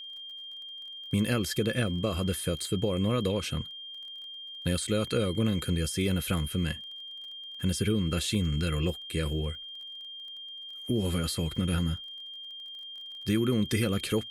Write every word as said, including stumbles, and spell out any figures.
Min älskade Ebba hade fötts för bara några dagar sedan. När jag slöt ögonen kunde jag se henne framför mig. Hennes runda kinder och lockiga hår. Åh, vad jag saknade henne. Det gjorde ont i hela kroppen